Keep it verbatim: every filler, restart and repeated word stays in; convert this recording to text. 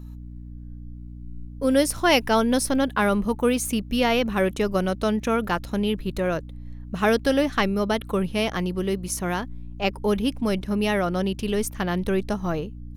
ঊনৈছ শ একাৱন্ন চনত আৰম্ভ কৰি চি পি আইয়ে ভাৰতীয় গণতন্ত্ৰৰ গাঁথনিৰ ভিতৰত ভাৰতলৈ সাম্যবাদ কঢ়িয়াই আনিবলৈ বিচৰা এক অধিক মধ্যমীয়া ৰণনীতিলৈ স্থানান্তৰিত হয়।